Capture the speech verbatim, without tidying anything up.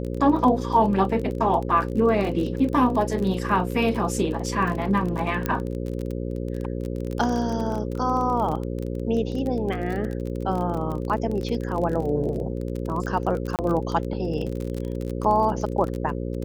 ต้องเอาคอมแล้วไปไปต่อปลั๊กด้วยอะดิพี่ปาพอจะมีคาเฟแถวศรีราชาแนะนำไหมอะคะเออก็มีที่หนึ่งนะเออก็จะมีชื่อคาวาโลเนาะคาวาคาวาโลคอตเทจก็สะกดแบบ